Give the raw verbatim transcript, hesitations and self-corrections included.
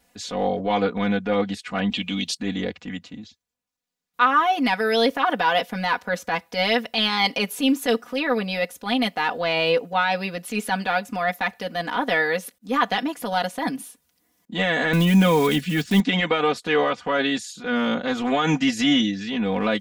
So while when a dog is trying to do its daily activities. I never really thought about it from that perspective, and it seems so clear when you explain it that way, why we would see some dogs more affected than others. Yeah, that makes a lot of sense. Yeah, and you know, if you're thinking about osteoarthritis uh, as one disease, you know, like